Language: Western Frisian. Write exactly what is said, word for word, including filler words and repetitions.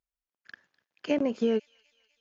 Kin ik hjir